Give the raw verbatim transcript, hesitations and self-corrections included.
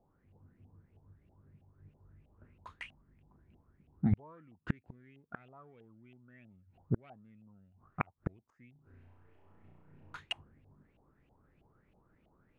Bọ́ọ̀lù kékeré aláwọ̀ ewé mẹ́rin wà nínú àpótí.